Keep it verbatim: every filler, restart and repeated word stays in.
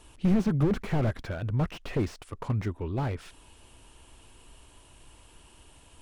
He has a good character and much taste for conjugal life.